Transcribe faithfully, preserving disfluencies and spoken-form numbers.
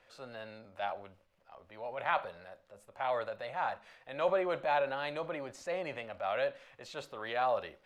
And then that would that would be what would happen. That, that's the power that they had. And nobody would bat an eye, nobody would say anything about it. It's just the reality.